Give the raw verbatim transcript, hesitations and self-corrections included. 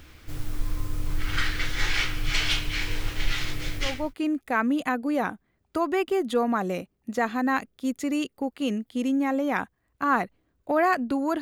ᱜᱚᱜᱚ ᱠᱤᱱ ᱠᱟᱹᱢᱤ ᱟᱹᱜᱩᱭᱟ ᱛᱚᱵᱮ ᱜᱮ ᱡᱚᱢ ᱟᱞᱮ ᱡᱟᱦᱟᱱᱟᱜ ᱠᱤᱪᱨᱤᱪ ᱠᱩᱠᱤᱱ ᱠᱤᱨᱤᱧ ᱟᱞᱮᱭᱟ ᱟᱨ ᱚᱲᱟᱜ ᱫᱩᱣᱟᱹᱨ